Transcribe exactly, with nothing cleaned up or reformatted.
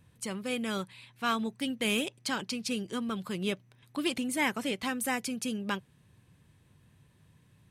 chấm vê en vào mục Kinh tế, chọn chương trình Ươm mầm khởi nghiệp. Quý vị thính giả có thể tham gia chương trình bằng